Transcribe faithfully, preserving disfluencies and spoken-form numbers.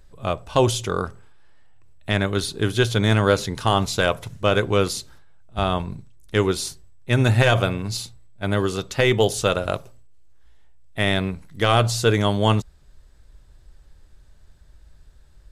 a poster, and it was it was just an interesting concept. But it was um, it was in the heavens, and there was a table set up, and God's sitting on one